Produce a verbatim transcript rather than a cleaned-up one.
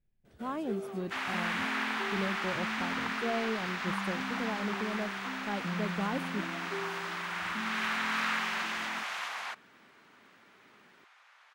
clients would, um, you know, go off by their day and just don't think about anything. And then, like, the guys would...